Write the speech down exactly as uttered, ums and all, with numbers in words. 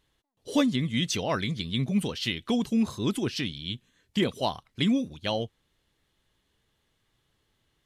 欢迎与九二零影音工作室沟通合作事宜，电话零五五幺。